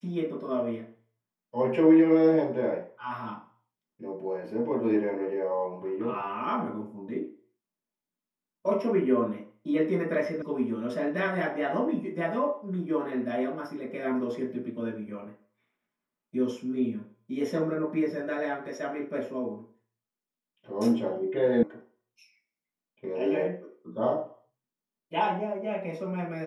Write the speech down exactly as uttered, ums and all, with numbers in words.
Quieto todavía. Ocho billones de gente hay. Ajá. No puede ser, pues tú dirías que no llegaba a un billón. Ah, me confundí. Ocho billones y él tiene trescientos billones. O sea, él da de a, de a dos mill- de a dos millones, él da y aún así le quedan doscientos y pico de billones. Dios mío. Y ese hombre no piensa en darle aunque sea mil pesos a uno. Cónchale, que, que Ya, yo, deje de tocar. ya, ya, ya, que eso me, me